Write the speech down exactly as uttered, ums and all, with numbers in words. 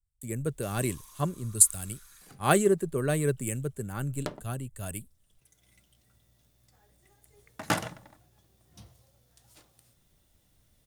எண்பத்து ஆறில் ஹம் இந்துஸ்தானி, ஆயிரத்து தொள்ளாயிரத்து எண்பத்து நான்கில் காரி காரி,